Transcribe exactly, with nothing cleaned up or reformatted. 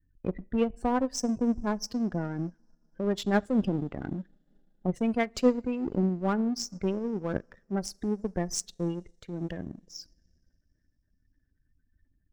If it be a thought of something past and gone, for which nothing can be done, I think activity in one's daily work must be the best aid to endurance.